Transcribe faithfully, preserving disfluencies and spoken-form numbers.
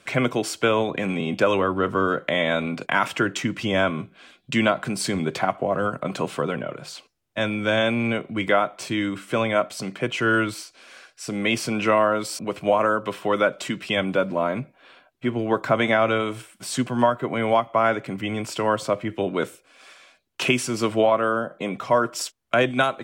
chemical spill in the Delaware River, and after two p.m., do not consume the tap water until further notice. And then we got to filling up some pitchers, some mason jars with water before that two p.m. deadline. People were coming out of the supermarket when we walked by, the convenience store, saw people with cases of water in carts. I had not